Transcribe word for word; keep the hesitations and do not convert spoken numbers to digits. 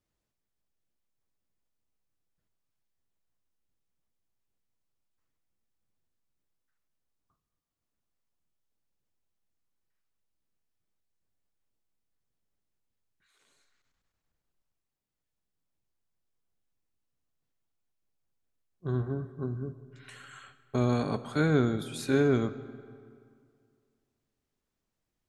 Mhm, mhm. Euh, après, euh, tu sais, euh,